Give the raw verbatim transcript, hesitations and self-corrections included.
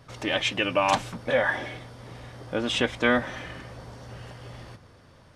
to actually get it off. There. There's a shifter.